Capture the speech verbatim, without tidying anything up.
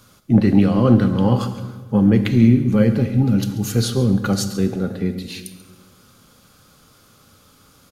In den Jahren danach war Mackey weiterhin als Professor und Gastredner tätig.